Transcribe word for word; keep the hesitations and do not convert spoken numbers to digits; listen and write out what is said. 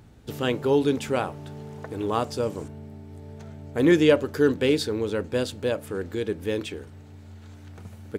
To find golden trout, and lots of them. I knew the Upper Kern Basin was our best bet for a good adventure.